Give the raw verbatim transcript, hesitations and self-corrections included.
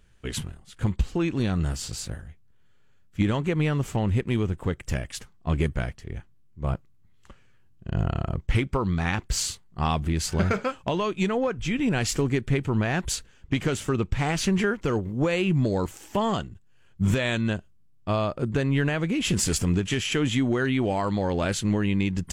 voicemails. Completely unnecessary. If you don't get me on the phone, hit me with a quick text. I'll get back to you. But uh, paper maps, obviously. Although, you know what? Judy and I still get paper maps because for the passenger, they're way more fun than uh, than your navigation system that just shows you where you are, more or less, and where you need to